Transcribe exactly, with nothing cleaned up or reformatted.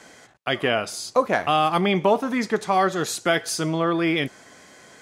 I guess. Okay. Uh, I mean, both of these guitars are spec'd similarly, and